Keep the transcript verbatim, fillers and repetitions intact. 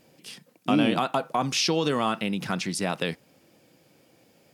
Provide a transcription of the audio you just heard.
I know. Mm. I, I'm sure there aren't any countries out there